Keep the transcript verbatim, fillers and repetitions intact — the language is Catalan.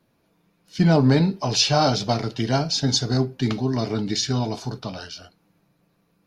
Finalment el xa es va retirar sense haver obtingut la rendició de la fortalesa.